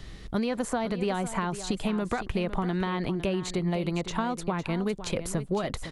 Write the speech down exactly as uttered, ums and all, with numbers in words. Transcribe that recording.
On the other side of the ice house, she came abruptly upon a man engaged in loading a child's wagon with chips of wood.